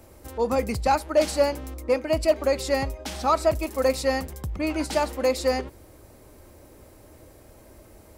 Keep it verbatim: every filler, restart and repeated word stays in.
over discharge protection, temperature protection, short circuit protection, pre discharge protection,